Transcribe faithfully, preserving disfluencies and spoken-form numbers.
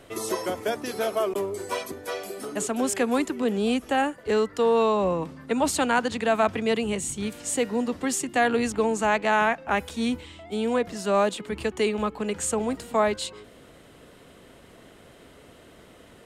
Se o café tiver valor. Essa música é muito bonita, eu tô emocionada de gravar primeiro em Recife, segundo por citar Luiz Gonzaga aqui em um episódio, porque eu tenho uma conexão muito forte